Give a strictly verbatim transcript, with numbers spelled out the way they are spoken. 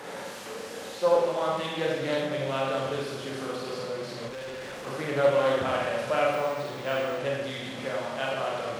So, I want to thank you guys again for making a lot of time with this. This is your first listen every single day. We're free to available on your podcast platforms, and we have our attended YouTube channel at Lockdown